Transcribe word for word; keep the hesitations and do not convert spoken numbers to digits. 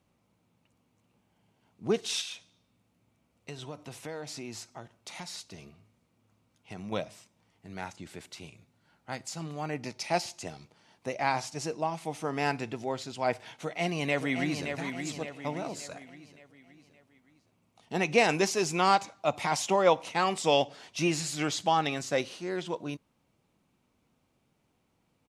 Which is what the Pharisees are testing him with in Matthew fifteen, right? Some wanted to test him. They asked, is it lawful for a man to divorce his wife for any and every for reason? Every reason, what every Hillel reason, said. And again, this is not a pastoral counsel. Jesus is responding and saying, here's what we